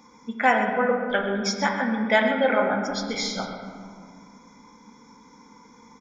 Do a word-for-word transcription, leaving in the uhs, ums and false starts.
di Karen in ruolo protagonista all'interno del romanzo stesso.